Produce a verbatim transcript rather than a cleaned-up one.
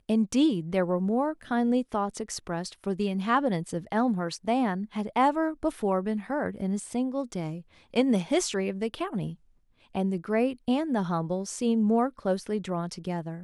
Indeed, there were more kindly thoughts expressed for the inhabitants of Elmhurst than had ever before been heard in a single day in the history of the county, and the great and the humble seemed more closely drawn together.